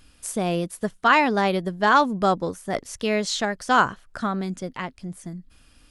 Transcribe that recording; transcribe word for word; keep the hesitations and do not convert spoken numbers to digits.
Say it's the firelight of the valve bubbles that scares sharks off, commented Atkinson.